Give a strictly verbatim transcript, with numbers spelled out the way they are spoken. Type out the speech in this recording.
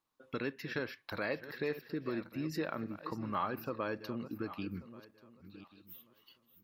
britischer Streitkräfte wurde diese an die Kommunalverwaltung übergeben.